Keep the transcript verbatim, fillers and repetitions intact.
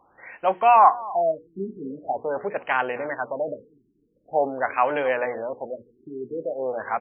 แล้วก็เออนี่ถึงขอเจอผู้จัดการเลยได้ไหมครับจะได้แบบชมกับเขาเลยอะไรอย่างเงี้ยผมอยากคุยด้วยตัวเองนะครับ